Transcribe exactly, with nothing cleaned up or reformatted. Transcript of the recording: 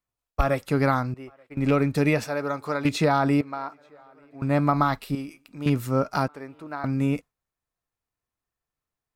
parecchio grandi, quindi loro in teoria sarebbero ancora liceali, ma un Emma Mackey Miv a trentuno anni